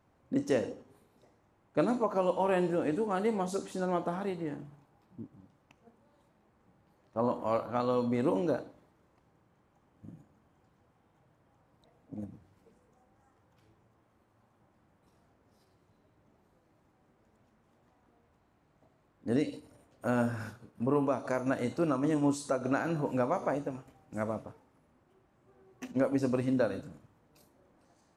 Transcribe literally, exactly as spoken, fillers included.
Dicet. Kenapa kalau orange itu kan dia masuk sinar matahari dia. Kalau kalau biru enggak. Jadi uh, berubah karena itu namanya mustagnaan, nggak apa-apa itu mah, nggak apa-apa, nggak bisa berhindar itu.